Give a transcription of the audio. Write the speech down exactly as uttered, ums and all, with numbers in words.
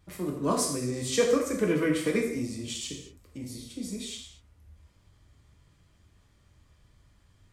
Falando, nossa, mas existia tanto temperamento diferente? Existe. Existe, existe.